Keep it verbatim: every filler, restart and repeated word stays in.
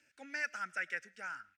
ก็แม่ตามใจแกทุกอย่าง